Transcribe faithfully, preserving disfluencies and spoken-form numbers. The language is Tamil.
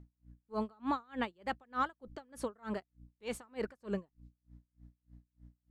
உங்க அம்மா நான் எதை பண்ணாலும் குத்தம்னு சொல்றாங்க. பேசாம இருக்க சொல்லுங்க.